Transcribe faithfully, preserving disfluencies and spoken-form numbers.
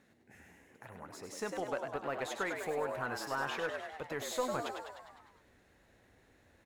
I don't want to say simple, but, but like a straightforward kind of slasher, but there's so much